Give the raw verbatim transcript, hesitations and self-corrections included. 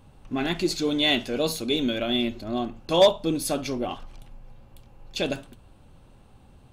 Ma neanche scrivo niente, però sto game è veramente, no? Top non sa giocare. Cioè da...